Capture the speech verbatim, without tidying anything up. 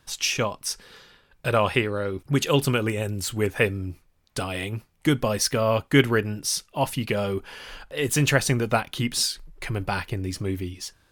shot at our hero, which ultimately ends with him dying. Goodbye, Scar. Good riddance. Off you go. It's interesting that that keeps coming back in these movies.